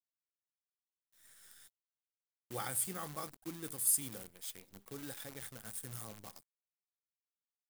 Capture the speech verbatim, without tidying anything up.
وعارفين عن بعض كل تفصيلة يا باشا، يعني كل حاجة احنا عارفينها عن بعض.